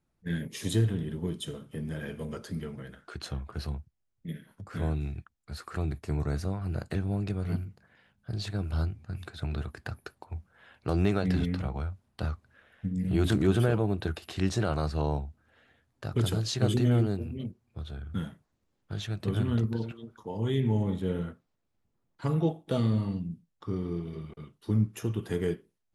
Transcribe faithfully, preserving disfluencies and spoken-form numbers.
네, 주제를 이루고 있죠. 옛날 앨범 같은 경우에는. 그쵸. 그래서 예, 예, 그런 그래서 그런 느낌으로 해서 한 앨범 한 개만 한 음, 한 시간 반 한 그 정도 이렇게 딱 듣고 런닝할 때 음, 좋더라고요. 딱 음, 요즘 요즘 그렇죠. 앨범은 또 이렇게 길진 않아서 딱 한 한 그렇죠. 시간 요즘 뛰면은 앨범은, 맞아요. 네, 한 시간 요즘 뛰면은 딱 되더라고요. 앨범은 거의 뭐 이제 한 곡당 그 분초도 되게